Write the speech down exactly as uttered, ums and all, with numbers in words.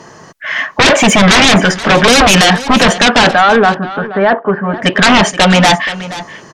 Otsisin lahendust probleemile, kuidas tagada allasutuste jätkusuutlik rahastamine.